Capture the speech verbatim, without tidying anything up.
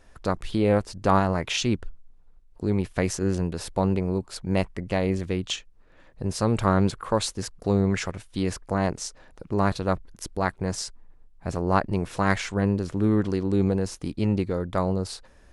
up here to die like sheep. Gloomy faces and desponding looks met the gaze of each, and sometimes across this gloom shot a fierce glance that lighted up its blackness, as a lightning flash renders luridly luminous the indigo dullness.